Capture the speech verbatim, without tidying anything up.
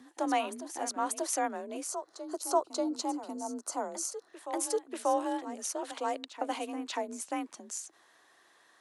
Domain, as Master of Ceremonies, had sought Jane Champion on the terrace, and stood before her in the soft light of the hanging Chinese lanterns.